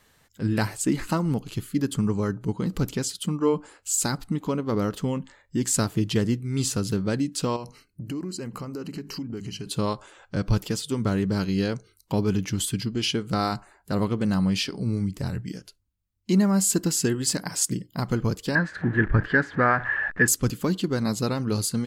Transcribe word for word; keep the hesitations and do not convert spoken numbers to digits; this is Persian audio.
لحظه همون موقع که فیدتون رو وارد بکنید پادکستتون رو ثبت میکنه و براتون یک صفحه جدید میسازه، ولی تا دو روز امکان داره که طول بکشه تا پادکستتون برای بقیه قابل جستجو بشه و در واقع به نمایش عمومی در بیاد. اینم از سه تا سرویس اصلی: اپل پادکست، گوگل پادکست و اسپاتیفای که به نظرم لازمه